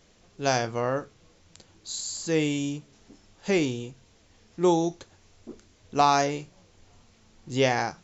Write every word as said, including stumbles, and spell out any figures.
never, see, he, look, lie, yeah.